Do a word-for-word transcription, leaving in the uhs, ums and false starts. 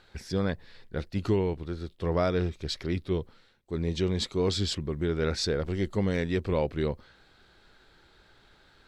L'articolo potete trovare che è scritto nei giorni scorsi sul Barbiere della Sera, perché come gli è proprio